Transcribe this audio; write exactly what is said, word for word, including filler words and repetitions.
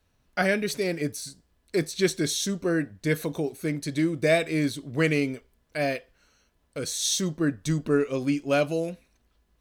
I understand it's it's just a super difficult thing to do. That is winning at a super duper elite level.